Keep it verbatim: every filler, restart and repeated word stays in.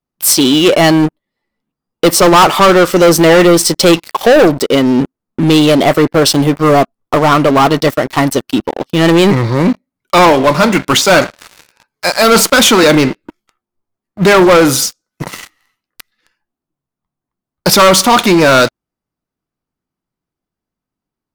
see, and it's a lot harder for those narratives to take hold in me and every person who grew up around a lot of different kinds of people. You know what I mean? Mm-hmm. Oh, one hundred percent. And especially, I mean, there was... So I was talking... Uh,